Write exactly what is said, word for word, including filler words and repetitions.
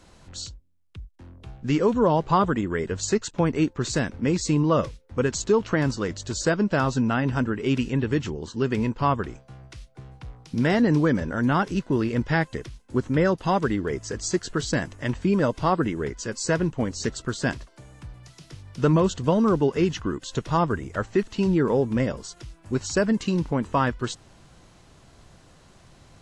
The overall poverty rate of six point eight percent may seem low, but it still translates to seven thousand nine hundred eighty individuals living in poverty. Men and women are not equally impacted, with male poverty rates at six percent and female poverty rates at seven point six percent. The most vulnerable age groups to poverty are fifteen-year-old males, with seventeen point five percent.